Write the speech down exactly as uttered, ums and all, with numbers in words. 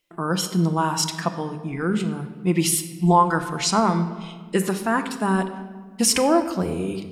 unearthed in the last couple of years, or maybe longer for some, is the fact that historically,